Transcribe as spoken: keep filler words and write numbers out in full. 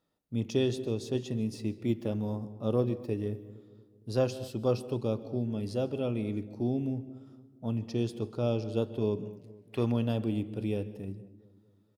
Mi često svećenici pitamo roditelje zašto su baš toga kuma izabrali ili kumu. Oni često kažu zato to je moj najbolji prijatelj.